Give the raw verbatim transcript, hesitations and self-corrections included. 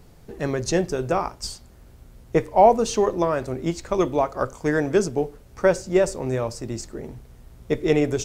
and magenta dots. If all the short lines on each color block are clear and visible, press yes on the L C D screen. If any of the